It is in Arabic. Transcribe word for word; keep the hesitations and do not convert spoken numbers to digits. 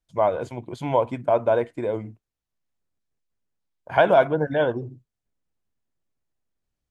بعد اسمه اسمه اكيد عدى عليها كتير قوي. حلو، عجباني اللعبه دي.